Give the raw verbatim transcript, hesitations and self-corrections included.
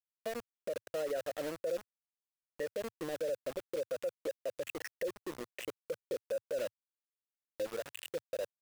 चर्चायाः अनन्तरं नगरसमुद्रतटस्य अपशिष्टैः निक्षिप्तस्य दर्शनं सौराष्ट्रपरम्